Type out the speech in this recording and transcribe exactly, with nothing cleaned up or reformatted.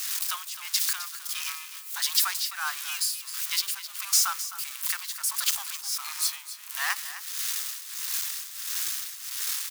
estão te medicando aqui. A gente vai tirar isso e a gente vai compensar com o quê? Porque a medicação tá te compensando, né?